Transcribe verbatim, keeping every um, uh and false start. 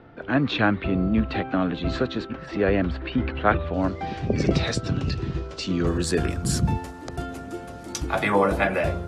and champion new technologies such as C I M's Peak platform is a testament to your resilience. Happy Road F M Day.